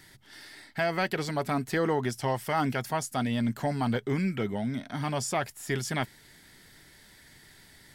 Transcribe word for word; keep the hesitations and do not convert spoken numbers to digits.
Här verkar det som att han teologiskt har förankrat fastan i en kommande undergång. Han har sagt till sina